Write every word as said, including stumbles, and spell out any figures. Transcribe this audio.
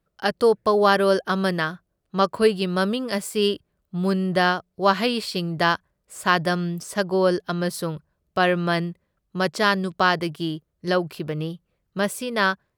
ꯑꯇꯣꯞꯄ ꯋꯥꯔꯣꯜ ꯑꯃꯅ ꯃꯈꯣꯏꯒꯤ ꯃꯃꯤꯡ ꯑꯁꯤ ꯃꯨꯟꯗ ꯋꯥꯍꯩꯁꯤꯡꯗ ꯁꯥꯗꯝ ꯁꯒꯣꯜ ꯑꯃꯁꯨꯡ ꯕꯔꯃꯟ ꯃꯆꯥꯅꯨꯄꯥꯗꯒꯤ ꯂꯧꯈꯤꯕꯅꯤ, ꯃꯁꯤꯅ